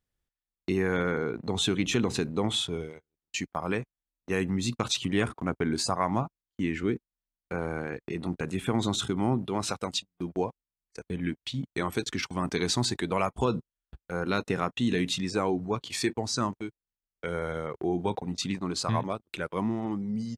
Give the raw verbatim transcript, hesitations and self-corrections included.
Et euh, dans ce rituel, dans cette danse euh, tu parlais, il y a une musique particulière qu'on appelle le sarama qui est jouée. Euh, et donc, tu as différents instruments, dont un certain type de bois qui s'appelle le pi. Et en fait, ce que je trouvais intéressant, c'est que dans la prod, euh, la thérapie, il a utilisé un hautbois qui fait penser un peu euh, au hautbois qu'on utilise dans le sarama. Mm. Donc, il a vraiment mis